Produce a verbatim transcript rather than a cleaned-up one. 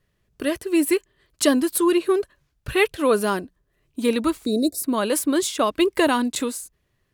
پرٛیتھ وز چندٕ ژوٗرِ ہُنٛد پھرٛٹھ روزان ییٚلہ بہٕ فینکس مالس منٛز شاپنگ کران چھس۔